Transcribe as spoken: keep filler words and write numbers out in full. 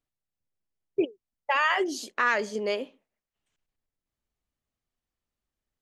Sim, age, age, né?